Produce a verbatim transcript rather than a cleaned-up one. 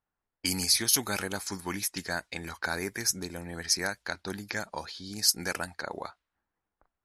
Inició su carrera futbolística en los cadetes de la Universidad Católica O'Higgins de Rancagua.